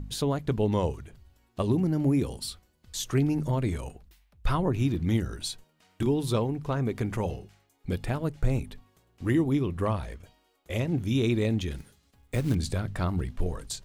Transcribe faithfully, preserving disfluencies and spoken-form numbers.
selectable mode, aluminum wheels, streaming audio, power heated mirrors, dual zone climate control, metallic paint, rear wheel drive, and V eight engine. Edmunds dot com reports,